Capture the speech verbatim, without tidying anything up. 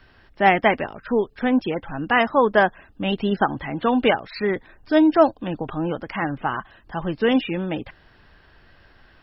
在代表处春节团拜后的媒体访谈中表示，尊重美国朋友的看法，他会遵循美